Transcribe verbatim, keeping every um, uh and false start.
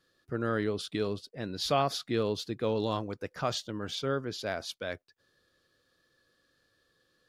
entrepreneurial skills and the soft skills that go along with the customer service aspect.